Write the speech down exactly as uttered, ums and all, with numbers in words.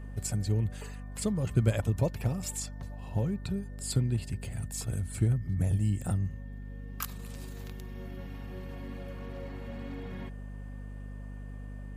Rezension, zum Beispiel bei Apple Podcasts. Heute zünde ich die Kerze für Melli an.